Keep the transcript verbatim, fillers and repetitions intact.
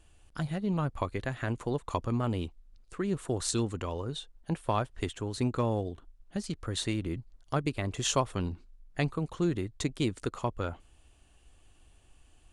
I had in my pocket a handful of copper money, three or four silver dollars, and five pistols in gold. As he proceeded, I began to soften, and concluded to give the copper.